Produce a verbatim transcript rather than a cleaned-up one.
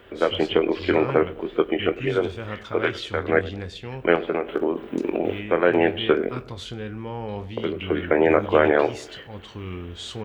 zawsze ciągu w kierunku artykułu sto pięćdziesiąt jeden kodeksu karnego, mające na celu ustalenie, czy człowieka nie nakłaniał